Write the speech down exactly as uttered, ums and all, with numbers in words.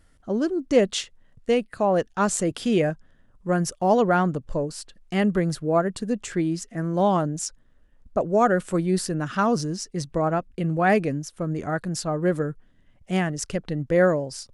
A little ditch, they call it acequia, runs all around the post and brings water to the trees and lawns, but water for use in the houses is brought up in wagons from the Arkansas River and is kept in barrels.